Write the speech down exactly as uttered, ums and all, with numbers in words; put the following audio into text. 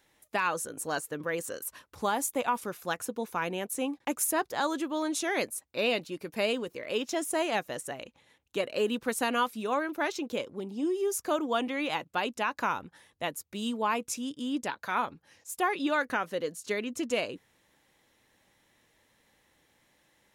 Thousands less than braces. Plus, they offer flexible financing, accept eligible insurance, and you can pay with your H S A F S A. Get eighty percent off your impression kit when you use code WONDERY at Byte dot com. That's B Y T E dot com. Start your confidence journey today.